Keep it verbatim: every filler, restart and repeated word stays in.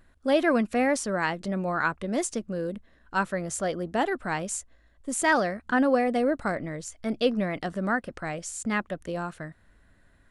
Later, when Ferris arrived in a more optimistic mood, offering a slightly better price, the seller, unaware they were partners and ignorant of the market price, snapped up the offer.